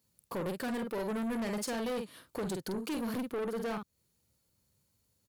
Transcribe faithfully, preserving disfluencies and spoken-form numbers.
கொடைக்கானல் போகணும்னு நினைச்சாலே கொஞ்சம் தூக்கி வாரி போடுதுதான்.